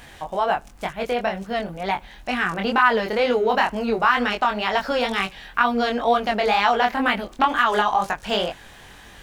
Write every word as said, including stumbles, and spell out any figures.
เพราะว่าแบบอยากให้เต้ไปเป็นเพื่อนหนูนี่แหละไปหามาที่บ้านเลยจะได้รู้ว่าแบบมึงอยู่บ้านไหมตอนนี้แล้วคือยังไงเอาเงินโอนกันไปแล้วแล้วทำไมถึงต้องเอาเราออกจากเพจ